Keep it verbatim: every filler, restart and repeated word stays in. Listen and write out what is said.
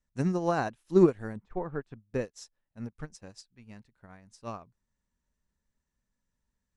Then the lad flew at her and tore her to bits, and the princess began to cry and sob.